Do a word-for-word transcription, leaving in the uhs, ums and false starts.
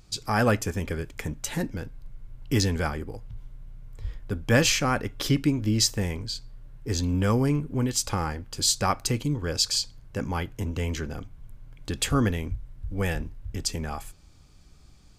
I like to think of it, contentment is invaluable. The best shot at keeping these things is knowing when it's time to stop taking risks that might endanger them, determining when it's enough.